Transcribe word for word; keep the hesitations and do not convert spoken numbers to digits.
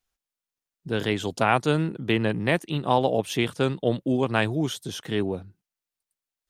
De resultaten binne net yn alle opsichten om oer nei hûs te skriuwen.